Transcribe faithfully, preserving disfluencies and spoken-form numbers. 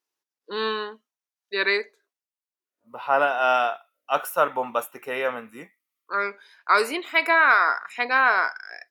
امم يا ريت. بحلقة أكثر بومباستيكية من دي. أيوة. عاوزين حاجة حاجة